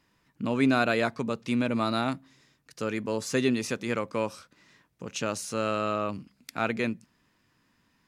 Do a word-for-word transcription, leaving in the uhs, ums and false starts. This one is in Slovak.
novinára Jakoba Timmermana, ktorý bol v sedemdesiatych rokoch počas uh, Argent-